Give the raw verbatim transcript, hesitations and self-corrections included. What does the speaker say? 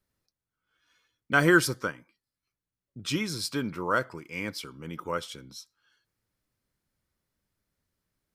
Now, here's the thing. Jesus didn't directly answer many questions